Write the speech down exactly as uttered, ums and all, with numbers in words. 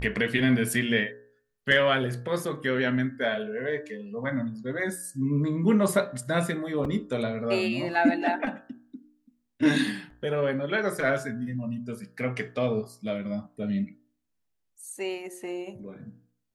que prefieren decirle feo al esposo que obviamente al bebé, que lo bueno, los bebés, ninguno nace muy bonito, la verdad. Sí, ¿no? La verdad. Pero bueno, luego se hacen bien bonitos y creo que todos, la verdad, también. Sí, sí. Bueno.